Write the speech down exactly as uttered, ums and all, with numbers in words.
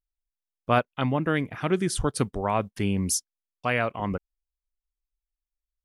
But I'm wondering, how do these sorts of broad themes play out on the